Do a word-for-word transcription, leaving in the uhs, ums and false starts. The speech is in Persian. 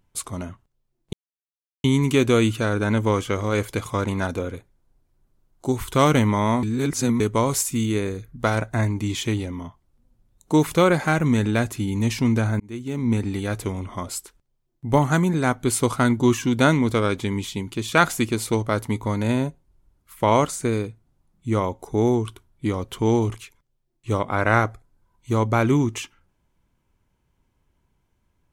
کنم. این گدایی کردن واژه ها افتخاری نداره. گفتار ما لزم لباسیه بر اندیشه ما. گفتار هر ملتی نشون دهنده ملیت اونهاست. با همین لب به سخن گشودن متوجه میشیم که شخصی که صحبت میکنه فارس یا کرد یا ترک یا عرب یا بلوچ.